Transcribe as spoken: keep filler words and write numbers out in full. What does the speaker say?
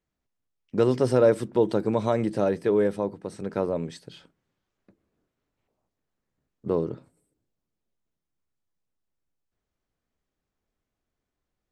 Galatasaray futbol takımı hangi tarihte UEFA Kupası'nı kazanmıştır? Doğru.